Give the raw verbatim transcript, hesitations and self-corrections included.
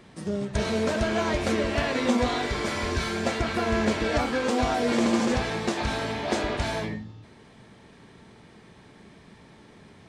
Never lied to anyone. Prefer the other way.